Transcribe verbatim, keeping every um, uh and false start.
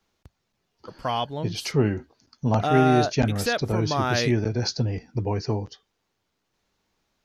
problems. It's true. Life really uh, is generous to those who my... pursue their destiny, the boy thought.